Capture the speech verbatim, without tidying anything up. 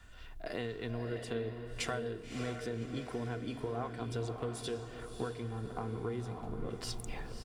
in order to try to make them equal and have equal outcomes, as opposed to working on, on raising all the votes. Yeah.